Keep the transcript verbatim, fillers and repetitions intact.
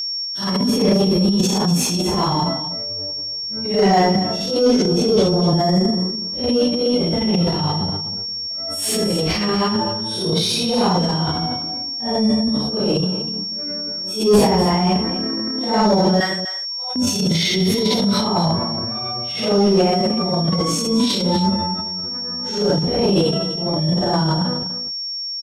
含解你的意向祈祷，愿天主借着我们卑微的代祷，赐给他所需要的恩惠。接下来，让我们恭请十字圣号，收敛我们的心神，准备我们的